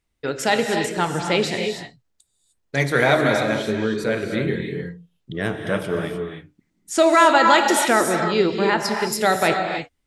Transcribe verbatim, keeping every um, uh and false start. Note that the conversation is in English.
Excited for this conversation. Thanks for having us, Ashley. We're excited to be here. Yeah, definitely. So, Rob, I'd like to start with you. Perhaps you can start by